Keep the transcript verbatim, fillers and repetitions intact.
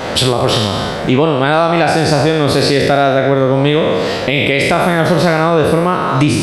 Esa es la próxima. Y bueno, me ha dado a mí la sensación, no sé si estarás de acuerdo conmigo, en que esta Final Four se ha ganado de forma distinta.